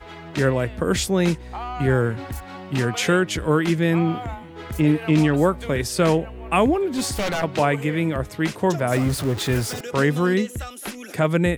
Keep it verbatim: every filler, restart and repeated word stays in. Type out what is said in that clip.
your life personally, your your church, or even in, in your workplace. So I want to just start out by giving our three core values, which is bravery, covenant,